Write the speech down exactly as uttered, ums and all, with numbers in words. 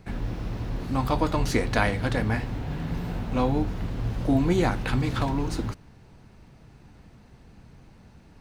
น้องเขาก็ต้องเสียใจเข้าใจไหมแล้วกูไม่อยากทำให้เขารู้สึก